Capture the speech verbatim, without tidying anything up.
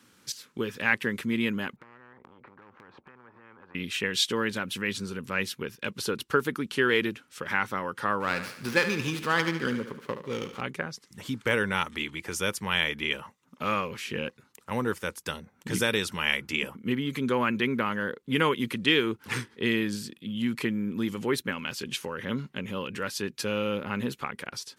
with actor and comedian Matt. He shares stories, observations, and advice with episodes perfectly curated for half-hour car rides. Does that mean he's driving during the, the podcast? He better not be, because that's my idea. Oh, shit. I wonder if that's done, because that is my idea. Maybe you can go on Ding Donger. You know what you could do is you can leave a voicemail message for him, and he'll address it uh, on his podcast.